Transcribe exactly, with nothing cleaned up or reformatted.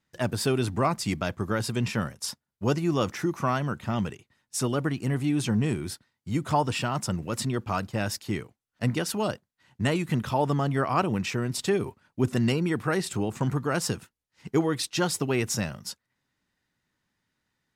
This episode is brought to you by Progressive Insurance. Whether you love true crime or comedy, celebrity interviews or news, you call the shots on what's in your podcast queue. And guess what? Now you can call them on your auto insurance too with the Name Your Price tool from Progressive. It works just the way it sounds.